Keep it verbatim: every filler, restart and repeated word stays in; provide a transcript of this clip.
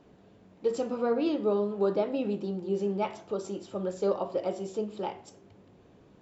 the temporary loan will then be redeemed using net proceeds from the sale of the existing flat